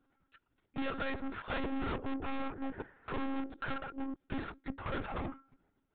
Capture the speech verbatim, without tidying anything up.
Wir reisen frei in Europa mit Touren und Karten bis Gibraltar.